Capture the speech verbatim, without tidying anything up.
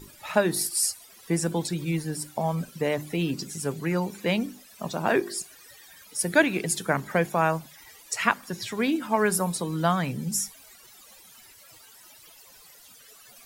posts visible to users on their feed. This is a real thing, not a hoax. So go to your Instagram profile, tap the three horizontal lines